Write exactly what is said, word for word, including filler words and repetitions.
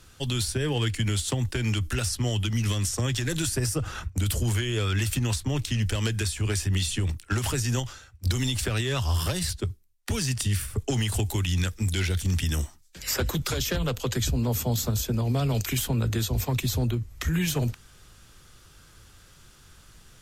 de Sèvres avec une centaine de placements en deux mille vingt-cinq et n'a de cesse de trouver les financements qui lui permettent d'assurer ses missions. Le président Dominique Ferrière reste positif au micro-colline de Jacqueline Pinon. Ça coûte très cher la protection de l'enfance, hein, c'est normal. En plus, on a des enfants qui sont de plus en plus